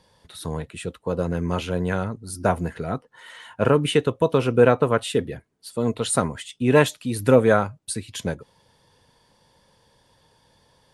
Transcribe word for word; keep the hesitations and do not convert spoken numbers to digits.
to są jakieś odkładane marzenia z dawnych lat. Robi się to po to, żeby ratować siebie, swoją tożsamość i resztki zdrowia psychicznego.